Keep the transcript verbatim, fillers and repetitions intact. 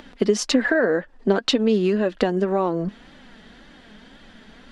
It is to her, not to me, you have done the wrong.